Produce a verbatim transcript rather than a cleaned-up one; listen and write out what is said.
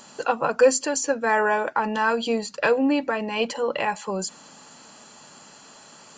of Augusto Severo are now used only by NATO air forces.